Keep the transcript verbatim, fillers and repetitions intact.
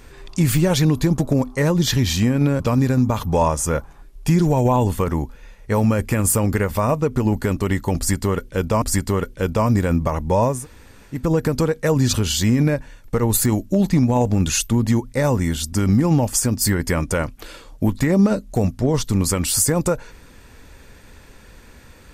E Viagem no Tempo com Elis Regina, Adoniran Barbosa. Tiro ao Álvaro é uma canção gravada pelo cantor e compositor Adoniran Barbosa e pela cantora Elis Regina para o seu último álbum de estúdio, Elis, de mil novecentos e oitenta. O tema, composto nos anos sessenta,